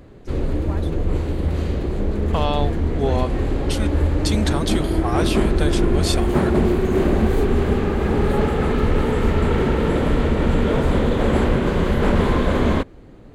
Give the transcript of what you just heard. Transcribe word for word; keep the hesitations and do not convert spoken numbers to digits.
滑雪吗？呃，我是经常去滑雪，但是我小孩